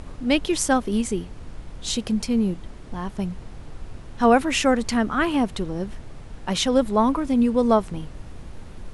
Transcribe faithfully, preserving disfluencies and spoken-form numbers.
Make yourself easy, she continued, laughing. However short a time I have to live, I shall live longer than you will love me.